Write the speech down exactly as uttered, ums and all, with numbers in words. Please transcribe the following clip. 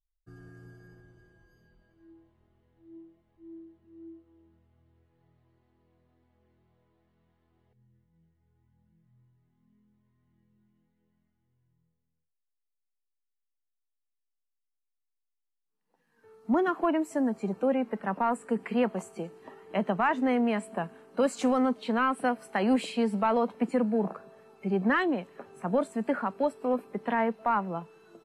Мы находимся на территории Петропавловской крепости. Это важное место, то, с чего начинался встающий из болот Петербург. Перед нами собор святых апостолов Петра и Павла.